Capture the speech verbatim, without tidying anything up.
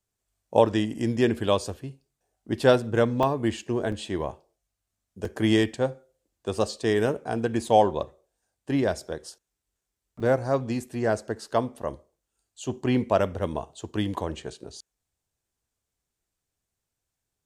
or the Indian philosophy, which has Brahma, Vishnu and Shiva, the creator, the sustainer and the dissolver, three aspects. Where have these three aspects come from? Supreme Parabrahma, Supreme Consciousness.